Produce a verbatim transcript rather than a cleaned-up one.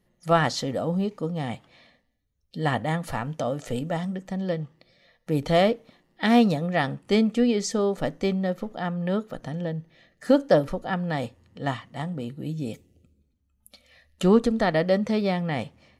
và sự đổ huyết của Ngài là đang phạm tội phỉ báng Đức Thánh Linh. Vì thế, ai nhận rằng tin Chúa Giêsu phải tin nơi phúc âm nước và Thánh Linh, khước từ phúc âm này là đáng bị hủy diệt. Chúa chúng ta đã đến thế gian này